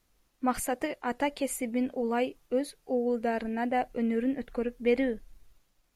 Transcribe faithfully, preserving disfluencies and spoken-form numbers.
Максаты ата кесибин улай өз уулдарына да өнөрүн өткөрүп берүү.